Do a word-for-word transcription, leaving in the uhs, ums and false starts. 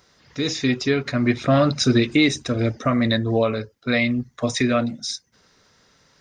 This feature can be found to the east of the prominent walled plain Posidonius.